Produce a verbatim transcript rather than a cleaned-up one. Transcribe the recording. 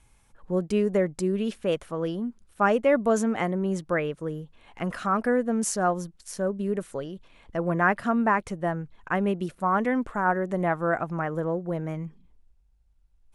will do their duty faithfully, fight their bosom enemies bravely, and conquer themselves so beautifully that when I come back to them, I may be fonder and prouder than ever of my little women.